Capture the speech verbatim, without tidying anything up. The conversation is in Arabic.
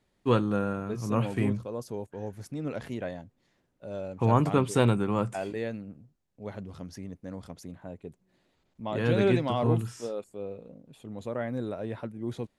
ولا لسه ولا راح موجود فين؟ خلاص، هو هو في سنينه الأخيرة يعني. آه، مش هو عارف عنده كام عنده سنة دلوقتي؟ حاليا واحد وخمسين اتنين وخمسين حاجة كده. مع يا ده جنرالي جد معروف خالص. آه، في في المصارعة يعني، اللي أي حد بيوصل